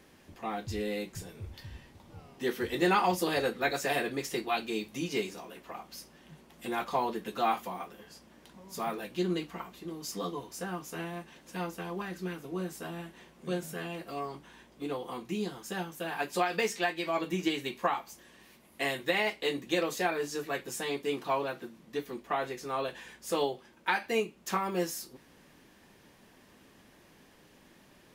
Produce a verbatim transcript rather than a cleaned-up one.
projects and different. And then I also had a, like I said, I had a mixtape where I gave D Js all their props, and I called it The Godfathers. So I like, get them their props, you know, Sluggo, Southside, Southside, Waxmaster, Westside, Westside, um, you know, um, Dion, Southside. So I basically I gave all the D Js their props. And that and Ghetto Shout Out is just like the same thing, called out the different projects and all that. So I think Thomas